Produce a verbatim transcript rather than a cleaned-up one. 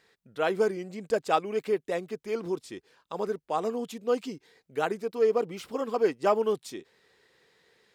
Driver ইঞ্জিনটা চালু রেখে ট্যাঙ্কে তেল ভরছে। আমাদের পালানো উচিত নয় কি? গাড়িতে তো এবার বিস্ফোরণ হবে যা মনে হচ্ছে।